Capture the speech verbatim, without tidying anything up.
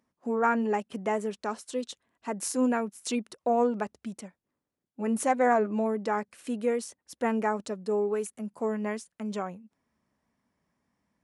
who ran like a desert ostrich, had soon outstripped all but Peter, when several more dark figures sprang out of doorways and corners and joined.